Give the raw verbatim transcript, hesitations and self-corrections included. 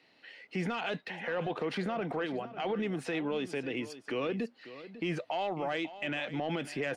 He's not a terrible coach. He's not a great one. I wouldn't even say really say that he's good. He's all right, and at moments he has